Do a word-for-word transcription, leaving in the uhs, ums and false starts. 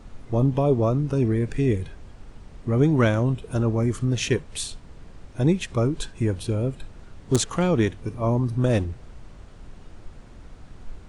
One by one they reappeared, rowing round and away from the ships, and each boat, he observed, was crowded with armed men.